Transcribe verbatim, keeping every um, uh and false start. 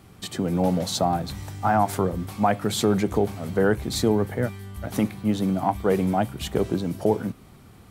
to a normal size. I offer a microsurgical a varicocele repair. I think using the operating microscope is important.